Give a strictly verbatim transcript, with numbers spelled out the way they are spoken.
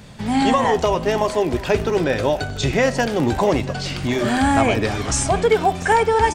ね、今の歌はテーマソングタイトル名を地平線の向こうにという名前であります。本当に北海道らしい